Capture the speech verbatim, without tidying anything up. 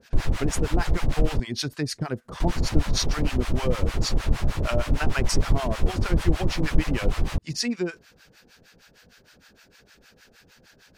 but it's the lack of pausing. It's just this kind of constant stream of words, uh, and that makes it hard. Also, if you're watching the video, you see that